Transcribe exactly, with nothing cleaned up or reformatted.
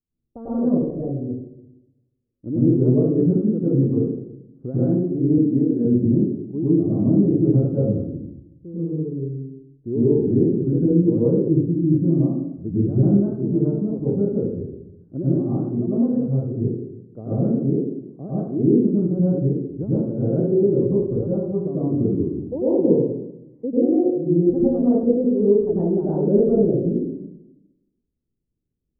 पार्न होको लागि अनि व्यवहारिक एनालिसिस गर्नु पर्यो फ्रैंक ए जे एनालिसिस कोई सामान्य इतिहासकार નથી તેઓ ગ્રેટ બ્રિટનની રોયલ ઇન્સ્ટિટ્યુશનમાં વિજ્ઞાનના ઇતિહાસના પ્રોફેસર છે અને આ એટલા માટે ખાસ છે કારણ કે આ એ જ સંસ્થા છે જ્યાં ફેરાડેએ લગભગ પચાસ વર્ષ કામ કર્યું હતું ઓહો એટલે લેખન માટે તો સ્ત્રોત ખાલી કાગળ પર નથી